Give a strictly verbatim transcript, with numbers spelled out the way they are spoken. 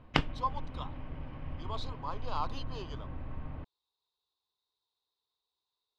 চমৎকার, এ মাসের মাইনে আগেই পেয়ে গেলাম।